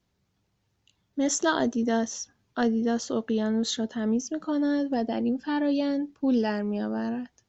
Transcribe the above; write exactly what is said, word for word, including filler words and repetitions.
مثل آدیداس، آدیداس اقیانوس را تمیز می‌کند و در این فرآیند پول درمی‌آورد.